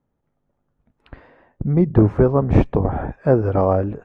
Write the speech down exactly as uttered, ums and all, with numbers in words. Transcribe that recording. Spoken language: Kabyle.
Mi d-tufiḍ amecṭuḥ adṛɣal